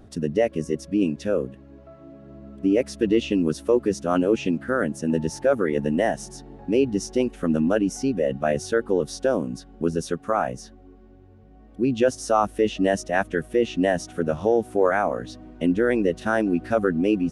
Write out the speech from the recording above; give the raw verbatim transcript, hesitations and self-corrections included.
to the deck as it's being towed. The expedition was focused on ocean currents, and the discovery of the nests, made distinct from the muddy seabed by a circle of stones, was a surprise. We just saw fish nest after fish nest for the whole four hours, and during that time we covered maybe